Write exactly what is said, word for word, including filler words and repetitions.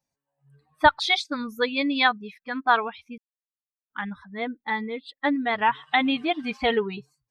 Taqcict meẓẓiyen i aɣ-d-yefkan tarwiḥt-is ad nexdem, ad nečč, ad nmerreḥ, ad nidir di talwit.